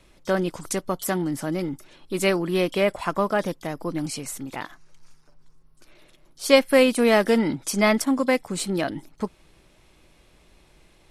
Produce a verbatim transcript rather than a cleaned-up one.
했던 이 국제법상 문서는 이제 우리에게 과거가 됐다고 명시했습니다. 씨에프에이 조약은 지난 천구백구십 년 북